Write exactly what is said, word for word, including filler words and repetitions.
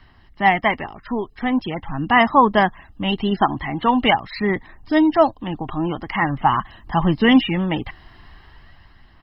在代表处春节团拜后的媒体访谈中表示，尊重美国朋友的看法，他会遵循美